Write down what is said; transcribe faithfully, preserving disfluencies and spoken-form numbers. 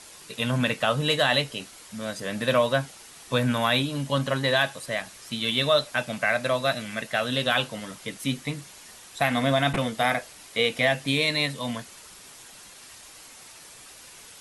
en los mercados ilegales, que donde se vende droga, pues no hay un control de datos. O sea, si yo llego a, a comprar droga en un mercado ilegal como los que existen, o sea, no me van a preguntar eh, qué edad tienes o